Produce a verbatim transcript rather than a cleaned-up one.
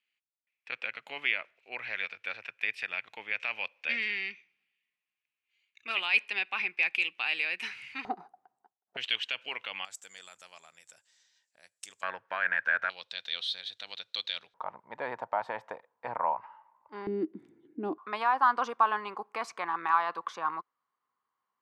Te olette aika kovia urheilijoita, te asetatte itsellä aika kovia tavoitteita. Mm. Me ollaan itsemme pahimpia kilpailijoita. Pystyykö sitä purkamaan sitten millään tavalla niitä kilpailupaineita ja tavoitteita, jos ei se tavoite toteudukaan? Miten siitä pääsee sitten eroon? Mm, no, me jaetaan tosi paljon niin kuin keskenämme ajatuksia, mutta